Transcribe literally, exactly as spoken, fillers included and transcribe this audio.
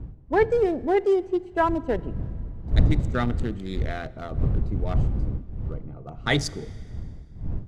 Where do you where do you teach dramaturgy? I teach dramaturgy at uh, Booker T. Washington right now, the high school.